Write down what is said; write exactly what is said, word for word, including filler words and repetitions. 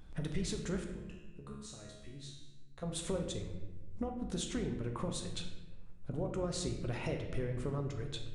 And a piece of driftwood, a good-sized piece, comes floating, not with the stream but across it. And what do I see but a head appearing from under it?